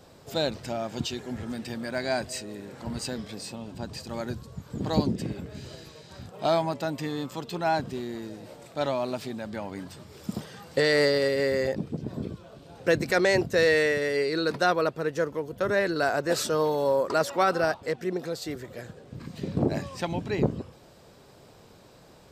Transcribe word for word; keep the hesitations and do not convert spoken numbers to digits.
Offerta, faccio i complimenti ai miei ragazzi, come sempre si sono fatti trovare pronti. Avevamo tanti infortunati, però alla fine abbiamo vinto. E... Praticamente il Davole ha pareggiato con Cotorella, adesso la squadra è prima in classifica. Eh, siamo primi.